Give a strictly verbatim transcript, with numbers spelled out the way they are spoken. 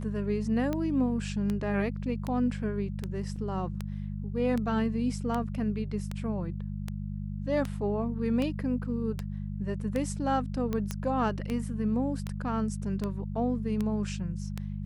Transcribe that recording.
there is no emotion directly contrary to this love, whereby this love can be destroyed. Therefore, we may conclude that this love towards God is the most constant of all the emotions,